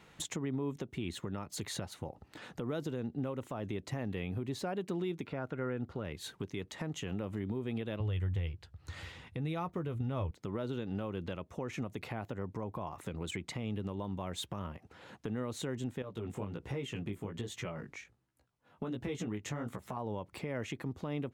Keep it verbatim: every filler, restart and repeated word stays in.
to remove the piece were not successful. The resident notified the attending, who decided to leave the catheter in place with the intention of removing it at a later date. In the operative note, the resident noted that a portion of the catheter broke off and was retained in the lumbar spine. The neurosurgeon failed to inform the patient before discharge. When the patient returned for follow-up care, she complained of